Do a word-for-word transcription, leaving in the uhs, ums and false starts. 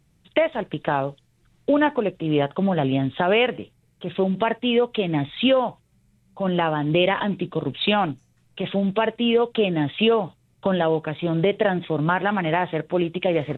esté salpicado una colectividad como la Alianza Verde, que fue un partido que nació con la bandera anticorrupción, que fue un partido que nació con la vocación de transformar la manera de hacer política y de hacer